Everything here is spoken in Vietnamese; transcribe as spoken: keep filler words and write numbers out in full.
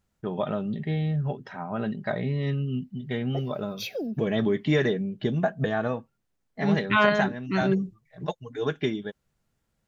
kiểu, gọi là, những cái hội thảo hay là những cái những cái, gọi là, buổi này buổi kia để kiếm bạn bè đâu. Em có Ừm, thể sẵn à, sàng em ừm, ra đường ừm. em bốc một đứa bất kỳ về.